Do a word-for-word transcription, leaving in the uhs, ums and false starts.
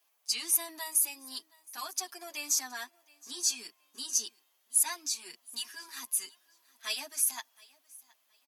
じゅうさんばん線に到着の電車はにじゅうにじさんじゅうにふん発はやぶさ。